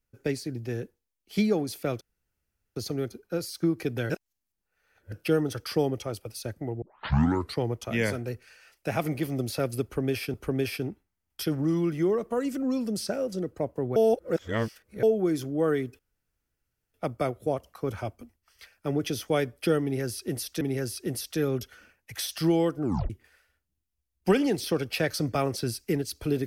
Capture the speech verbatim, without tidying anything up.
basically the he always felt, as somebody, a school kid there, that Germans are traumatized by the Second World War, traumatized, yeah. and they, they haven't given themselves the permission permission to rule Europe or even rule themselves in a proper way. Yeah. Always worried about what could happen, and which is why Germany has instilled, has instilled extraordinary, brilliant sort of checks and balances in its political